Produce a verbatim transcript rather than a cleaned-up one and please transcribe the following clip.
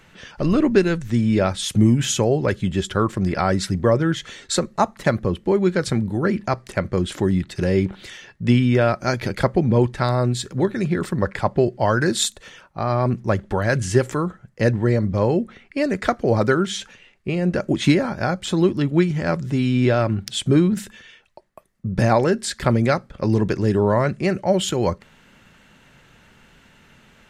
A little bit of the uh, smooth soul, like you just heard from the Isley Brothers. Some up-tempos. Boy, we've got some great up-tempos for you today. The uh, a, a couple Motons. We're going to hear from a couple artists um, like Brad Ziffer, Ed Rambeau, and a couple others. And uh, yeah, absolutely. We have the um, smooth ballads coming up a little bit later on, and also a